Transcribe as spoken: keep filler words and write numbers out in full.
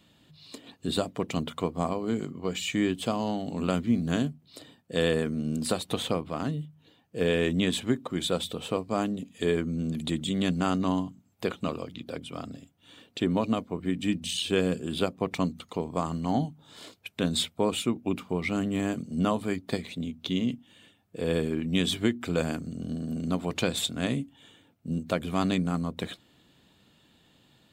zapoczątkowały właściwie całą lawinę zastosowań, niezwykłych zastosowań w dziedzinie nanotechnologii tak zwanej. Czyli można powiedzieć, że zapoczątkowano w ten sposób utworzenie nowej techniki, niezwykle nowoczesnej, tak zwanej nanotechnologii.